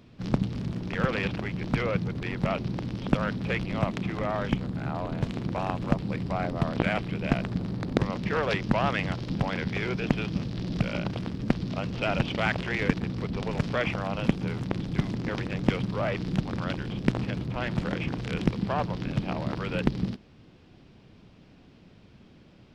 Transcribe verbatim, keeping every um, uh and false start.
The earliest we could do it would be about start taking off two hours from now and bomb roughly five hours after that. From a purely bombing point of view, this isn't uh, unsatisfactory. It, it puts a little pressure on us to do everything just right when we're under intense time pressure. The problem is, however, that